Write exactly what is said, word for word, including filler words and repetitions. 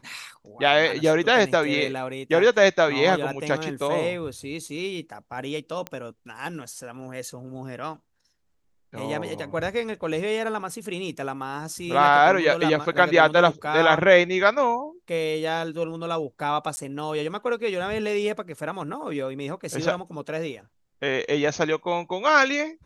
Ya, eh, Guara, ya si tú ahorita tenés está que bien. verla Ya ahorita. ahorita está No, vieja yo con la tengo en muchacho y el todo. Facebook, sí, sí, está parida y todo, pero nada, no, esa mujer, eso es un mujerón. Ella, me- ¿te No. acuerdas que en el colegio ella era la más cifrinita, la más así, la que todo el Claro, ya, mundo, la, ella ma- fue la que todo el candidata mundo de la, de la buscaba, reina y ganó. que ella, todo el mundo la buscaba para ser novia? Yo me acuerdo que yo una vez le dije para que fuéramos novios y me dijo que sí, Esa, duramos como tres días. eh, ella salió con, con alguien